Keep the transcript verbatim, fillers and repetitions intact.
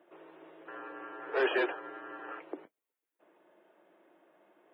Very good.